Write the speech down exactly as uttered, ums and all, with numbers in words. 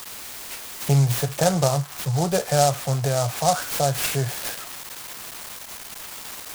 Im September wurde er von der Fachzeitschrift